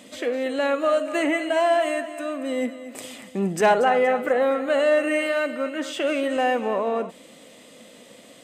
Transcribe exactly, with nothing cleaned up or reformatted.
শুইলে মদিনায় তুমি জ্বালায়া প্রেমের আগুন শুইলে মদ